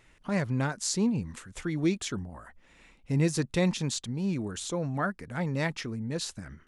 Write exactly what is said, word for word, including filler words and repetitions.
I have not seen him for three weeks or more, and his attentions to me were so marked I naturally missed them.